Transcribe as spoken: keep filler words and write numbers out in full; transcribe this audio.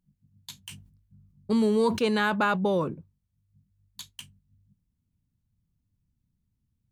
ụmụ nwoke na-agba bọọlụ